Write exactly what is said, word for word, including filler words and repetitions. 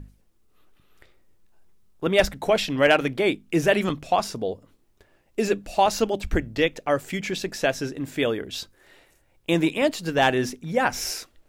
Let me ask a question right out of the gate. Is that even possible? Is it possible to predict our future successes and failures? And the answer to that is yes.